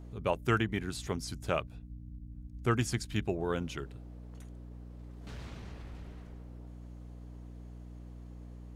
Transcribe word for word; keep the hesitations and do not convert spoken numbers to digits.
about thirty meters from Sutepp. thirty-six people were injured.